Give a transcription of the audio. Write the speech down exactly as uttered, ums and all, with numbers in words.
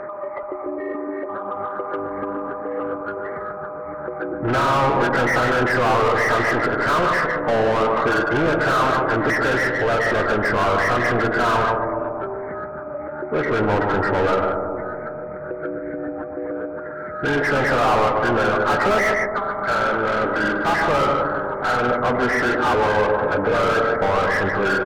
Now we can sign into our Samsung account or create a new account. In this case, let's log into our Samsung account with remote controller. We transfer our email address and uh, the password, and obviously I will embed or simply